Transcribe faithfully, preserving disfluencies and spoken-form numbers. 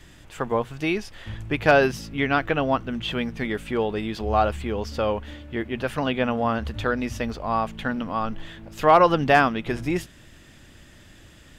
for both of these, because you're not going to want them chewing through your fuel. They use a lot of fuel, so you're, you're definitely going to want to turn these things off, turn them on, throttle them down, because these